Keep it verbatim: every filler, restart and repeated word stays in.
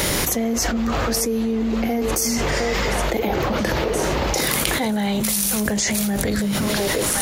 Says I'm will see you at the airport. Hi mate, I'm gonna show you my big vehicle.